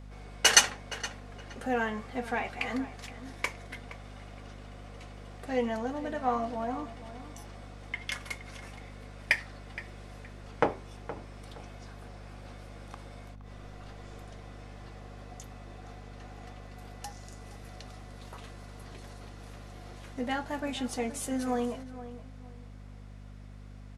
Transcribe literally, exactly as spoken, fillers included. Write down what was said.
put on a fry pan. Put in a little bit of olive oil. The bell pepper should start sizzling